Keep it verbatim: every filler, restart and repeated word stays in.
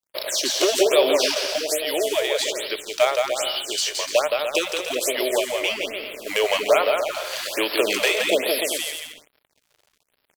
Se o povo gaúcho confiou a estes deputados este mandato, tanto confiou a mim o meu mandato, eu também confio